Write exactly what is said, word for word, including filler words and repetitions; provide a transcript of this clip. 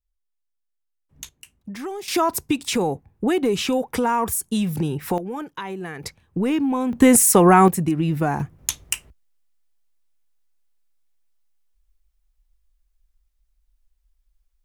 Drone shot picture wey dey show clouds evening for one island wey mountains surround the river.